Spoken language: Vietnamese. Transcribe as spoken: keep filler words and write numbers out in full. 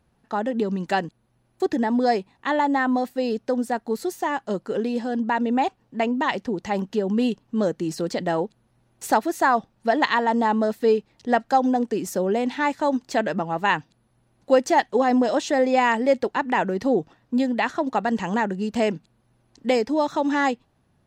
có được điều mình cần. Phút thứ năm mươi, Alana Murphy tung ra cú sút xa ở cự ly hơn ba mươi mét, đánh bại thủ thành Kiều My mở tỷ số trận đấu. sáu phút sau, vẫn là Alana Murphy lập công nâng tỷ số lên hai không cho đội bóng áo vàng. Cuối trận, u hai mươi Australia liên tục áp đảo đối thủ nhưng đã không có bàn thắng nào được ghi thêm. Để thua không hai,